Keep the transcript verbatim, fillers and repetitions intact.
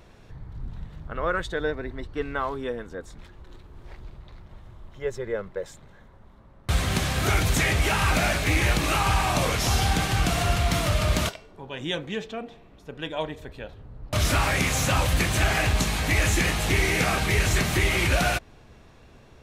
An eurer Stelle würde ich mich genau hier hinsetzen. Hier seht ihr am besten. fünfzehn Jahre Bierrausch! Wobei hier am Bierstand ist der Blick auch nicht verkehrt. Scheiß auf den Trend! Wir sind hier, wir sind viele!